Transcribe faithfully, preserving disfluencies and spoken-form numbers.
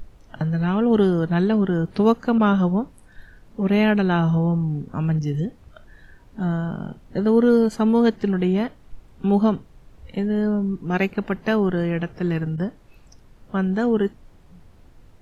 அந்த நாவல் ஒரு நல்ல ஒரு துவக்கமாகவும் உரையாடலாகவும் அமைஞ்சுது. இது ஒரு சமூகத்தினுடைய முகம், இது மறைக்கப்பட்ட ஒரு இடத்துல இருந்து வந்த ஒரு